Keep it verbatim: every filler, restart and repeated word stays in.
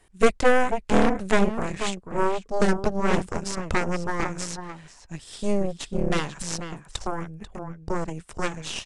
Victor and vanquished rolled limp and lifeless upon the moss, a huge mass of torn and bloody flesh.